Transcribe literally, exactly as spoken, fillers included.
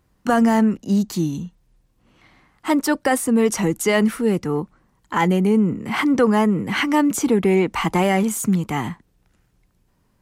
먹방암 이 기. 한쪽 가슴을 절제한 후에도 아내는 한동안 항암 치료를 받아야 했습니다.